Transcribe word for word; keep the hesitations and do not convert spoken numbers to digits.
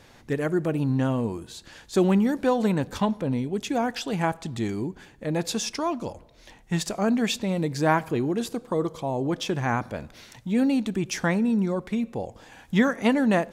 that everybody knows. So when you're building a company, what you actually have to do, and it's a struggle, is to understand exactly what is the protocol, what should happen. You need to be training your people. Your internet